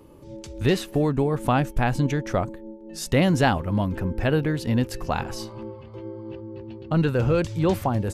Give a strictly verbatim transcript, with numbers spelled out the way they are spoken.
This four-door, five-passenger truck stands out among competitors in its class. Under the hood, you'll find a